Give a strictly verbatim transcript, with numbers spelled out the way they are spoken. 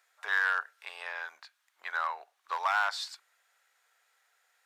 there, and, you know, the last